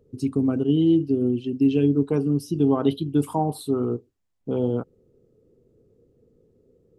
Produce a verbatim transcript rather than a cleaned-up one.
Atlético Madrid. Euh, J'ai déjà eu l'occasion aussi de voir l'équipe de France euh, euh,